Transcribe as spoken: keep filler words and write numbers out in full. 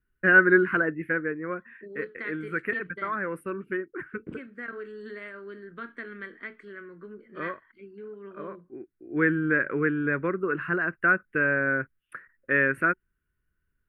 هيعمل إيه الحلقة دي فاهم، يعني هو آآ وبتاعة الذكاء بتاعه الكبدة، هيوصّله لفين؟ الكبدة وال والبطة لمّا الأكل لمّا جُم لأ، آه، آه، أيوه. و وال وال برضه الحلقة بتاعة آآ ساعة